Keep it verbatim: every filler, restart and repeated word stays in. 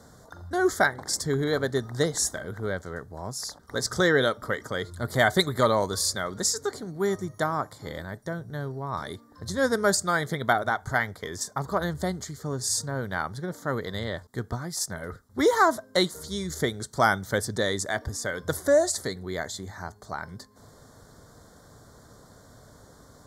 No thanks to whoever did this, though, whoever it was. Let's clear it up quickly. Okay, I think we got all the snow. This is looking weirdly dark here, and I don't know why. And do you know the most annoying thing about that prank is? I've got an inventory full of snow now. I'm just going to throw it in here. Goodbye, snow. We have a few things planned for today's episode. The first thing we actually have planned